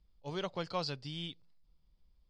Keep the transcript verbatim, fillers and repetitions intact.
ovvero qualcosa di